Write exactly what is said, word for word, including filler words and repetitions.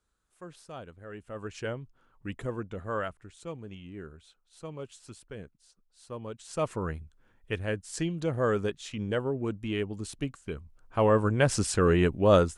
First sight of Harry Feversham, recovered to her after so many years, so much suspense, so much suffering. It had seemed to her that she never would be able to speak them, however necessary it was